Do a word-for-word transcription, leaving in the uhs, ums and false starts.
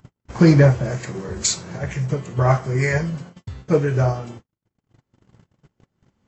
clean up afterwards. I can put the broccoli in, put it on